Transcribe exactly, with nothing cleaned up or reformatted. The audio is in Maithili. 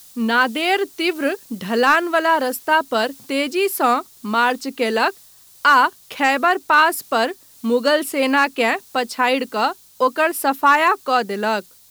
नादेर तीव्र ढलानवला रस्ता पर तेजीसँ मार्च कयलक आ खैबर पास पर मुगल सेनाकेँ पछाडि कऽ ओकर सफाया कऽ देलक।